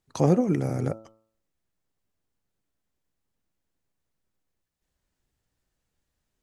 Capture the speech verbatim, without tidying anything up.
القاهرة ولا لا؟